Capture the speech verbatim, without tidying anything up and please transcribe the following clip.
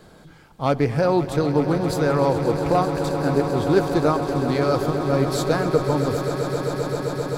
I beheld till the wings thereof were plucked, and it was lifted up from the earth and made stand upon the